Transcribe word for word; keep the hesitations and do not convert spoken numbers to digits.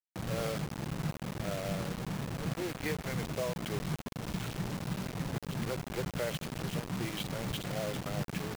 Uh, uh, if we would give any thought to let get past to present these things to House and our church,